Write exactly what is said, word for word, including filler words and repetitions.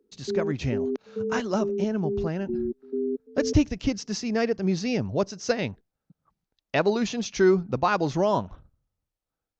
Discovery Channel. I love Animal Planet. Let's take the kids to see Night at the Museum. What's it saying? Evolution's true. The Bible's wrong.